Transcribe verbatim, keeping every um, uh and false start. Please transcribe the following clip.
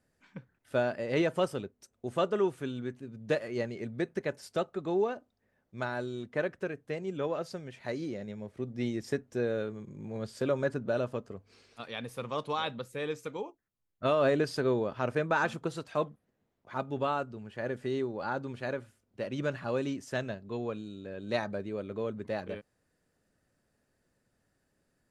فهي فصلت وفضلوا في البت... ده يعني البت كانت ستك جوه مع الكاركتر التاني اللي هو اصلا مش حقيقي، يعني المفروض دي ست آه، ممثله وماتت بقالها فتره. آه، يعني السيرفرات وقعت بس هي لسه جوه. اه هي لسه جوه حرفيا بقى، عاشوا قصه حب وحبوا بعض ومش عارف ايه، وقعدوا مش عارف تقريبا حوالي سنه جوه اللعبه دي ولا جوه البتاع ده. اوكي.